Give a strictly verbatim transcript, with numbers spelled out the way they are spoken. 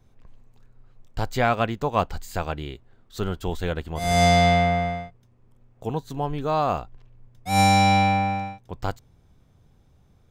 立ち上がりとか立ち下がり、それの調整ができます。このつまみが、こう立ち、